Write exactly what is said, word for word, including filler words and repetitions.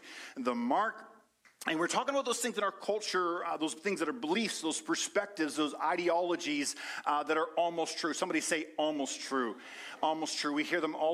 The mark, and we're talking about those things in our culture, uh, those things that are beliefs, those perspectives, those ideologies uh, that are almost true. Somebody say almost true. Almost true. We hear them all